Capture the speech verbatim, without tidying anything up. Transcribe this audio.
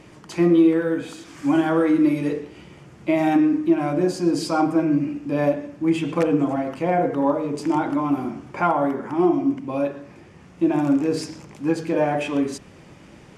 ten years, whenever you need it. And, you know, this is something that we should put in the right category. It's not going to power your home, but, you know, this, this could actually